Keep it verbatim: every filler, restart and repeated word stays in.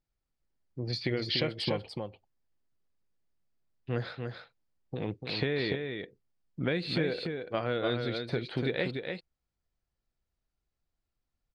Ein richtiger Richtiger Geschäftsmann. Geschäftsmann. Okay. Okay. Welche, Welche, also ich also tu ich tu dir tu echt dir echt